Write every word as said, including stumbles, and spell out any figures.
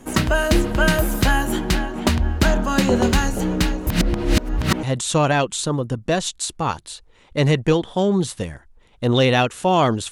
Had sought out some of the best spots and had built homes there and laid out farms